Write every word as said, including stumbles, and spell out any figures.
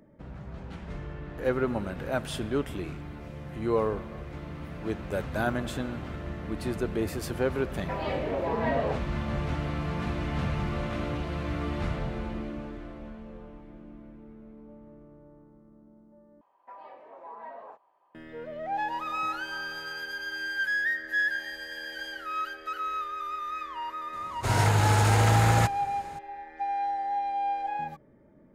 Every moment, absolutely, you are with that dimension which is the basis of everything.